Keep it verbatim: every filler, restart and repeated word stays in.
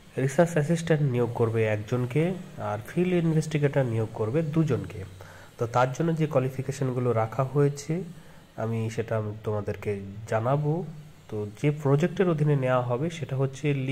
Research assistant নিয়োগ করবে একজনকে আর ফিল্ড ইনভেস্টিগেটর নিয়োগ করবে দুজনকে। তো তার জন্য যে কোয়ালিফিকেশনগুলো রাখা হয়েছে আমি সেটা তোমাদেরকে জানাবো। তো যে প্রজেক্টের অধীনে নেওয়া হবে সেটা হচ্ছে